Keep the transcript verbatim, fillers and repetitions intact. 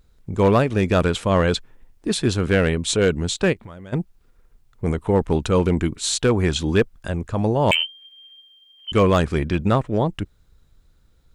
Golightly got as far as, "This is a very absurd mistake, my man," when the corporal told him to stow his lip and come along. Golightly did not want to.